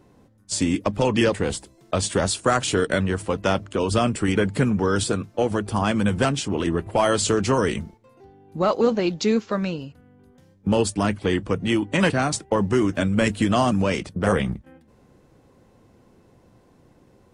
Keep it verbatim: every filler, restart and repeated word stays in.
See a podiatrist. A stress fracture in your foot that goes untreated can worsen over time and eventually require surgery. What will they do for me? Most likely put you in a cast or boot and make you non-weight bearing.